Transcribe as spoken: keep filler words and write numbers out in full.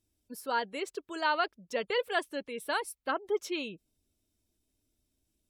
स्वादिष्ट पुलावक जटिल प्रस्तुतिसँ स्तब्ध छी।